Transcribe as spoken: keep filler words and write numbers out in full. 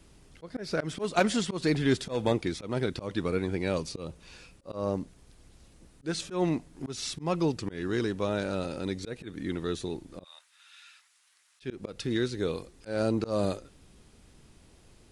What can I say? I'm supposed. I'm just supposed to introduce twelve Monkeys. So I'm not going to talk to you about anything else. Uh, um, this film was smuggled to me, really, by uh, an executive at Universal uh, two, about two years ago, and uh,